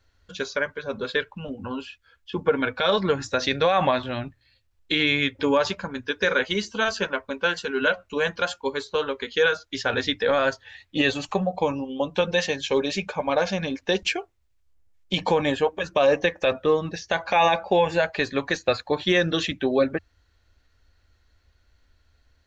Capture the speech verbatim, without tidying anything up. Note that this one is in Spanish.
ya están empezando a hacer como unos supermercados, los está haciendo Amazon. Y tú básicamente te registras en la cuenta del celular, tú entras, coges todo lo que quieras y sales y te vas. Y eso es como con un montón de sensores y cámaras en el techo. Y con eso pues va detectando dónde está cada cosa, qué es lo que estás cogiendo, si tú vuelves